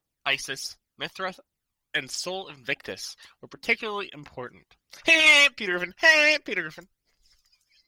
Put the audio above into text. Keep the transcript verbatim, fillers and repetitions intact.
Isis, Mithra, and Sol Invictus were particularly important. Hey, Peter Griffin! Hey, Peter Griffin!